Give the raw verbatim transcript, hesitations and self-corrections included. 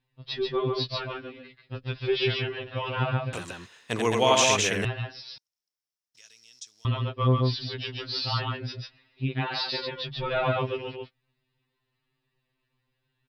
Two boats by the lake, but the fishermen had gone out of them, and were washing their nets. Getting into one of the boats, which was Simon's, he asked him to put out a little.